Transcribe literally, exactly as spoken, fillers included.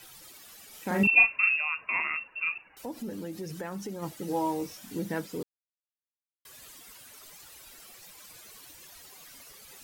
Trying ultimately just bouncing off the walls with absolute